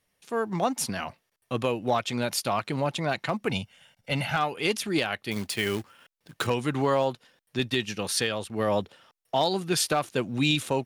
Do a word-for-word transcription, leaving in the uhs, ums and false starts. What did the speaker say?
for months now about watching that stock and watching that company and how it's reacting to the COVID world, the digital sales world, all of the stuff that we focus